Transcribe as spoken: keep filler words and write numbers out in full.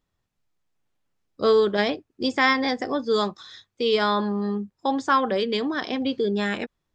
Ừ đấy, đi xa nên sẽ có giường. Thì um, hôm sau đấy nếu mà em đi từ nhà em